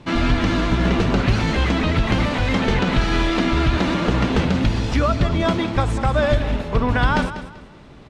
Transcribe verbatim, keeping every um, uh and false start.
Yo tenía mi cascabel con unas